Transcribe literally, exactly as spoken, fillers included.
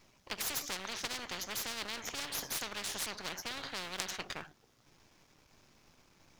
Existen diferentes desavenencias sobre su situación geográfica.